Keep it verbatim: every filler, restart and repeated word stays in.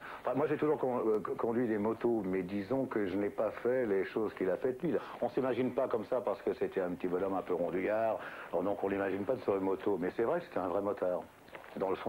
Enfin, moi j'ai toujours conduit des motos, mais disons que je n'ai pas fait les choses qu'il a faites lui. On ne s'imagine pas comme ça parce que c'était un petit bonhomme un peu rondouillard, donc on ne l'imagine pas sur une moto, mais c'est vrai que c'était un vrai motard, dans le fond.